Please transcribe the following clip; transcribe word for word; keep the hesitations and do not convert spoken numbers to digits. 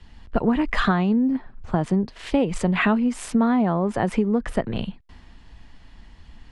But what a kind, pleasant face, and how he smiles as he looks at me.